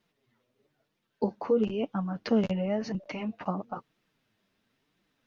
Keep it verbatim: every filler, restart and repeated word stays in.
ukuriye amatorero ya Zion Temple